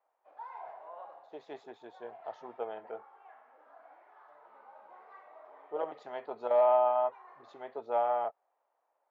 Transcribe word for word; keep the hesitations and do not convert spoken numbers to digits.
Sì, sì, sì, sì, sì, assolutamente. Quello mi ci metto già mi ci metto già